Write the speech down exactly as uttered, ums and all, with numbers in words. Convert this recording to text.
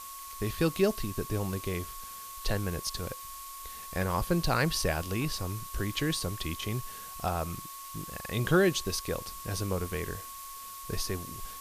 They feel guilty that they only gave ten minutes to it. And oftentimes, sadly, some preachers, some teaching, um, encourage this guilt as a motivator. They say,